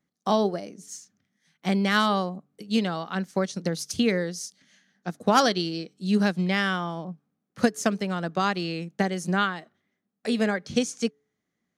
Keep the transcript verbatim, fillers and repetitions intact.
always. And now, you know, unfortunately, there's tiers of quality. You have now put something on a body that is not even artistic.